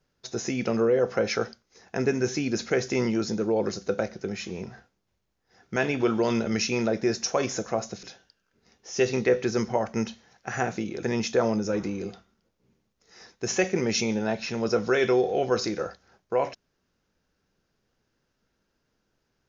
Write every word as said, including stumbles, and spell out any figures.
the seed under air pressure, and then the seed is pressed in using the rollers at the back of the machine. Many will run a machine like this twice across the field. Setting depth is important, a half eel, an inch down is ideal. The second machine in action was a Vredo overseeder, brought